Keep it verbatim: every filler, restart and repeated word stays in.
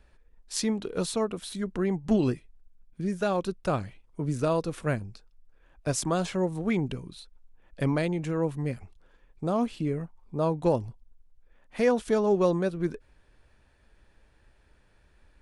seemed a sort of supreme bully, without a tie, without a friend, a smasher of windows, a manager of men, now here, now gone. Hail fellow well met with